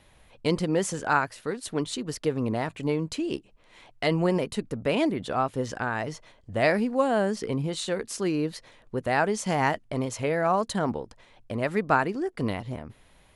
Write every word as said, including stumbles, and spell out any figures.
into Missus Oxford's when she was giving an afternoon tea. And when they took the bandage off his eyes, there he was in his shirt sleeves, without his hat and his hair all tumbled, and everybody looking at him.